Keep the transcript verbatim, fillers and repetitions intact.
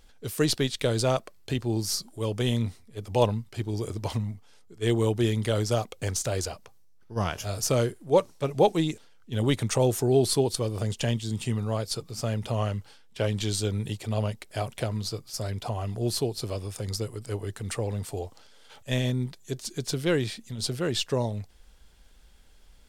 if free speech goes up, people's well-being at the bottom, people at the bottom, their well-being goes up and stays up. Right. Uh, so what? But what we, you know, we control for all sorts of other things, changes in human rights at the same time, changes in economic outcomes at the same time, all sorts of other things that we're, that we're controlling for, and it's it's a very you know it's a very strong